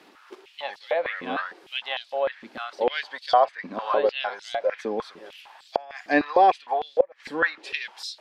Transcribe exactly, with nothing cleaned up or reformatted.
Yeah, forever, you know. But yeah, always be casting. Always be casting. Oh, that's, that's awesome. Yeah. Uh, and last of all, what are three tips